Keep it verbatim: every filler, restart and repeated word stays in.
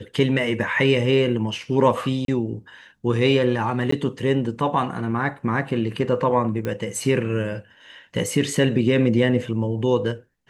كلمة إباحية هي اللي مشهورة فيه و... وهي اللي عملته ترند. طبعا أنا معاك معاك اللي كده طبعا بيبقى تأثير تأثير سلبي جامد يعني في الموضوع ده.